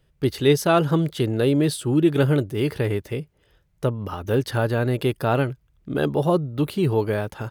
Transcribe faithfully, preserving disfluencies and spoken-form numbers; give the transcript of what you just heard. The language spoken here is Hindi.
पिछले साल हम चेन्नई में सूर्य ग्रहण देख रहे थे तब बादल छा जाने के कारण मैं बहुत दुखी हो गया था।